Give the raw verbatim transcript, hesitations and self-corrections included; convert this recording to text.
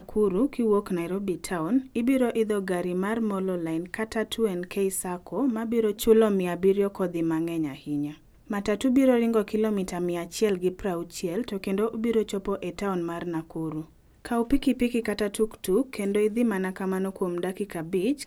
Nakuru kiwuok Nairobi town, ibiro idho gari mar Molo Line kata two N K Sacco mabiro chulo mia abiriyo kodhi mang'eny ahinya. Matatu biro ringo kilomita mia achiel gi prauchiel to kendo biro chopo e town mar Nakuru. Kaw pikipiki kata tuk-tuk kendo idhi mana kamano kuom dakika abich